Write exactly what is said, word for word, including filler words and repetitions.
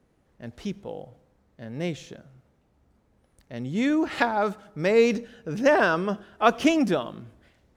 and people and nation. And you have made them a kingdom